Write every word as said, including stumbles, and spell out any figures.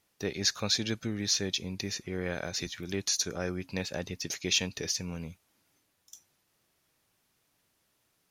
There is considerable research in this area as it relates to eyewitness identification testimony.